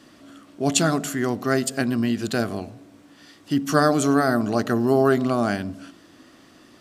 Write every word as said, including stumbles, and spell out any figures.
Watch out for your great enemy, the devil. He prowls around like a roaring lion,